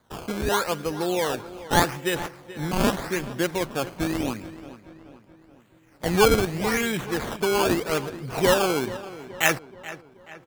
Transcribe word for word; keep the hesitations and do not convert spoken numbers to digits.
fear of the Lord as this massive biblical theme. And we're going to use this story of Job as